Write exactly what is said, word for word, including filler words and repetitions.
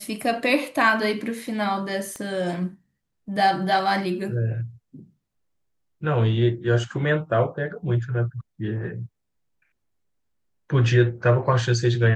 fica apertado aí pro final dessa da, da La Liga. É. Não, e, e eu acho que o mental pega muito, né? Porque podia, tava com a chance de ganhar